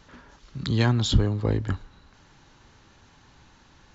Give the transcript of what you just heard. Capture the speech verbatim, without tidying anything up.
я на своем вайбе